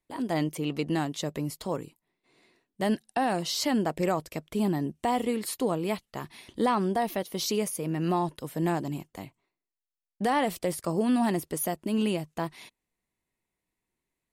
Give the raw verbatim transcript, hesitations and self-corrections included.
ländaren till vid Nödköpings torg. Den ökända piratkaptenen Beryl Stålhjärta landar för att förse sig med mat och förnödenheter. Därefter ska hon och hennes besättning leta